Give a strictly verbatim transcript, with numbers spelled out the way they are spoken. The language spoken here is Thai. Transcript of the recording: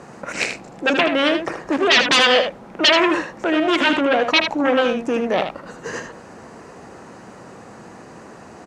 แล้วตอนนี้ที่อยากไปแล้วตอนนี้มีใครดูแลครอบครัวเลยจริงๆเนี่ย